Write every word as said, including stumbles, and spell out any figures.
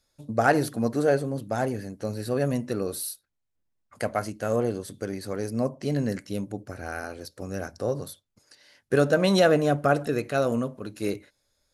varios, como tú sabes, somos varios, entonces obviamente los capacitadores, los supervisores no tienen el tiempo para responder a todos. Pero también ya venía parte de cada uno porque